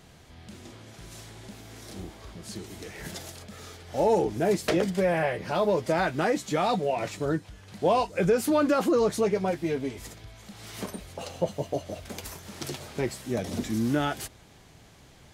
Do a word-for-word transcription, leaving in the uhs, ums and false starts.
Ooh, let's see what we get here. Oh, nice gig bag. How about that? Nice job, Washburn. Well, this one definitely looks like it might be a V. Oh, thanks. Yeah, do not